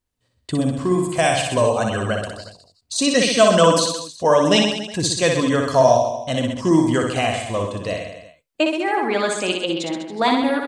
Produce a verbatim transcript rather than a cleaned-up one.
to improve cash flow on your rentals. See the show notes for a link to schedule your call and improve your cash flow today. If you're a real estate agent, lender,